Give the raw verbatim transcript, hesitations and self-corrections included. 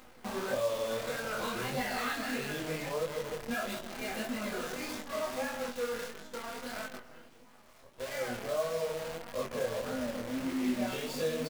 Okay. Jason.